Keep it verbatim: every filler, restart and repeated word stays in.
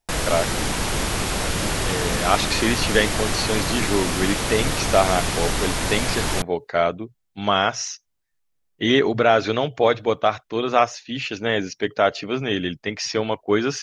craque. É, acho que se ele estiver em condições de jogo, ele tem que estar na Copa, ele tem que ser convocado, mas e o Brasil não pode botar todas as fichas, né, as expectativas nele. Ele tem que ser uma coisa